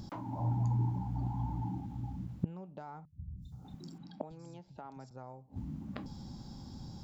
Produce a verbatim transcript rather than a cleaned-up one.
Ну да, он мне сам отказал.